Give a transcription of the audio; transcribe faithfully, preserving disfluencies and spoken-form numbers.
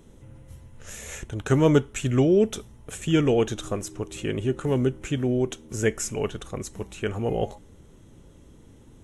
Dann können wir mit Pilot vier Leute transportieren. Hier können wir mit Pilot sechs Leute transportieren. Haben wir aber auch